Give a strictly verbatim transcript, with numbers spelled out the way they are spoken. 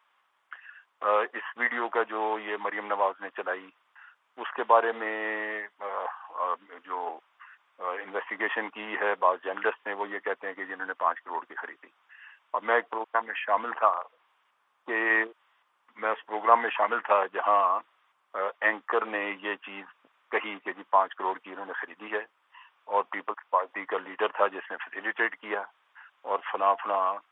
इस वीडियो का जो ये मरियम नवाज ने चलाई उसके बारे में जो इन्वेस्टिगेशन की है बाज़ जर्नलिस्ट ने, वो ये कहते हैं कि जिन्होंने पाँच करोड़ की खरीदी। अब मैं एक प्रोग्राम में शामिल था कि मैं उस प्रोग्राम में शामिल था जहाँ एंकर ने ये चीज़ कही कि जी पाँच करोड़ की इन्होंने खरीदी है और पीपल्स पार्टी का लीडर था जिसने फैसिलिटेट किया और फलां फलां